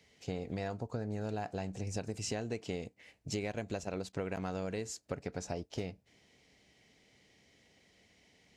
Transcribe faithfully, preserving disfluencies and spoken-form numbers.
que me da un poco de miedo la, la inteligencia artificial de que llegue a reemplazar a los programadores, porque pues hay que